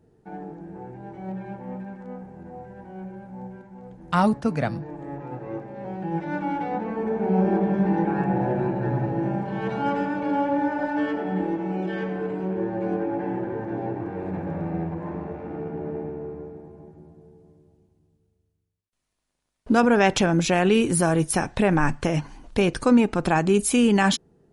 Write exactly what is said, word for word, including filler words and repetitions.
Autogram. Dobro večer vam želi Zorica Premate. Petkom je po tradiciji naš